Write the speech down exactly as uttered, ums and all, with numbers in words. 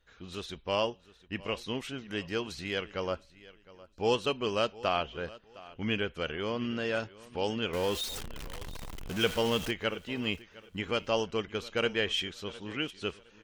Засыпал и, проснувшись, глядел в зеркало. Поза была та же, умиротворенная, в полный рост. Для полноты картины не хватало только скорбящих сослуживцев